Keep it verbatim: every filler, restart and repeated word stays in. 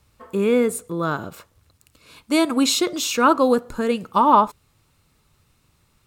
is love. Then we shouldn't struggle with putting off